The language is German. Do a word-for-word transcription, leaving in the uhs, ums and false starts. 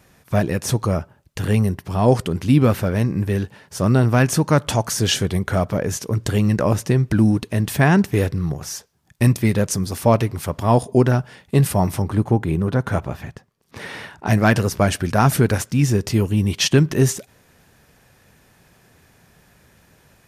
weil er Zucker dringend braucht und lieber verwenden will, sondern weil Zucker toxisch für den Körper ist und dringend aus dem Blut entfernt werden muss. Entweder zum sofortigen Verbrauch oder in Form von Glykogen oder Körperfett. Ein weiteres Beispiel dafür, dass diese Theorie nicht stimmt, ist